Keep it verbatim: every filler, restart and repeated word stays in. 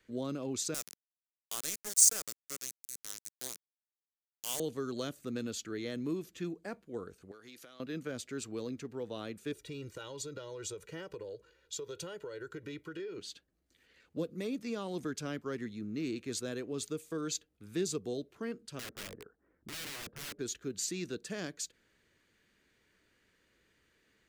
one oh seven. On April seventh, eighteen ninety-one, Oliver left the ministry and moved to Epworth, where he found investors willing to provide fifteen thousand dollars of capital so the typewriter could be produced. What made the Oliver typewriter unique is that it was the first visible print typewriter. Not all typists could see the text,